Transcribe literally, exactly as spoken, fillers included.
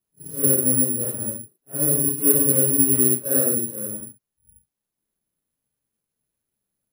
بسیار نمی‌دهم. اما بسیار باید گرفتار می‌شوم.